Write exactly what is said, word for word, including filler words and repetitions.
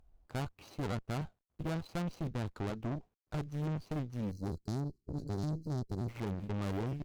как сирота, я сам себя кладу, один среди зеркал, глядя отражение мое,